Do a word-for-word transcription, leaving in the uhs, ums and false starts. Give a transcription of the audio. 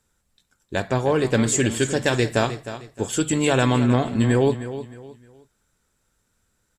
La parole est à Monsieur le secrétaire d'État, pour soutenir l'amendement numéro